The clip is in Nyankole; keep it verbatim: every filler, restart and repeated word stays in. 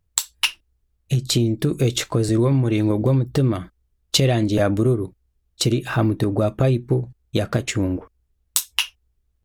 Ekintu ekikozirwe omu muringo gw'omutima ky'erangi ya bururu kiri aha mutwe gwa payipu ya kacungwa.